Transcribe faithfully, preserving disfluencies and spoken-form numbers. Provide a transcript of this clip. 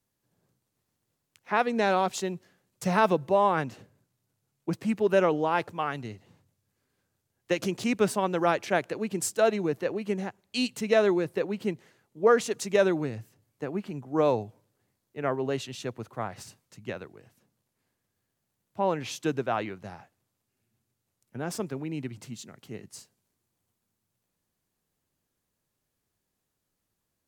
Having that option to have a bond with people that are like-minded, that can keep us on the right track, that we can study with, that we can ha- eat together with, that we can worship together with, that we can grow in our relationship with Christ together with. Paul understood the value of that. And that's something we need to be teaching our kids.